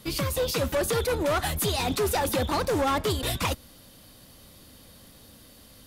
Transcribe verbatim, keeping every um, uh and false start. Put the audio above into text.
杀心是佛修真魔，建筑小学刨土地。